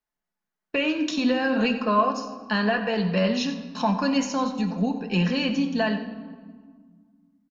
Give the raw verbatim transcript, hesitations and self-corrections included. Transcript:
Painkiller Records, un label belge, prend connaissance du groupe et réédite l'album.